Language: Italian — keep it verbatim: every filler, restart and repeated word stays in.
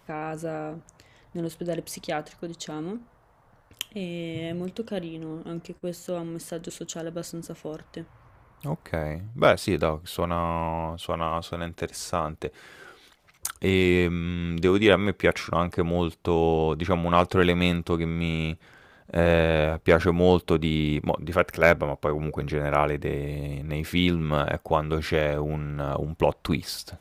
casa, nell'ospedale psichiatrico, diciamo, e è molto carino, anche questo ha un messaggio sociale abbastanza forte. Ok, beh sì, dai, suona, suona, suona interessante. E mm, devo dire, a me piacciono anche molto, diciamo, un altro elemento che mi eh, piace molto di, mo, di Fight Club, ma poi comunque in generale de- nei film, è quando c'è un, un plot twist.